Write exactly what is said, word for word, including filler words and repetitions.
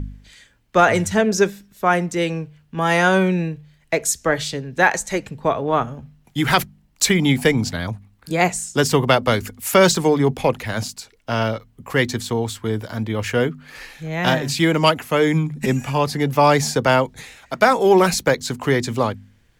But in terms of finding my own expression, that's taken quite a while. You have two new things now. Yes. Let's talk about both. First of all, your podcast, uh, Creative Source with Andy Osho. Yeah. Uh, it's you and a microphone imparting advice about about all aspects of creative life.